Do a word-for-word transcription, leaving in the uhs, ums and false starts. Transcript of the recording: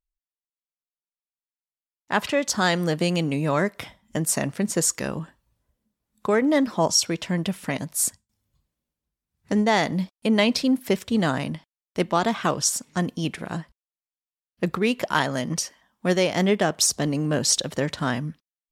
After a time living in New York and San Francisco, Gordon and Hulse returned to France. And then, in nineteen fifty-nine, they bought a house on Hydra, a Greek island where they ended up spending most of their time.